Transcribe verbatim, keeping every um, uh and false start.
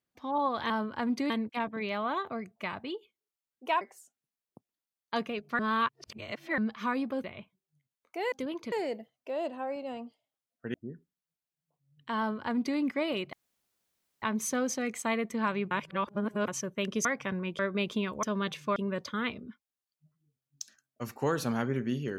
Paul, um, I'm doing Gabriella or Gabby. Gabs. Okay, um, how are you both today? Good. Doing today? Good. Good. How are you doing? Pretty good. Um, I'm doing great. I'm so, so excited to have you back. So thank you, Mark, and for making it work so much for the time. Of course. I'm happy to be here.